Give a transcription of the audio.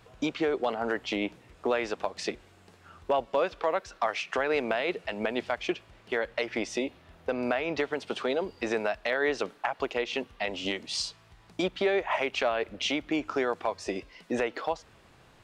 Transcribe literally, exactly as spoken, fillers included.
E P O one hundred G glaze epoxy. While both products are Australian made and manufactured here at A P C, the main difference between them is in the areas of application and use. E P O H I G P Clear Epoxy is a cost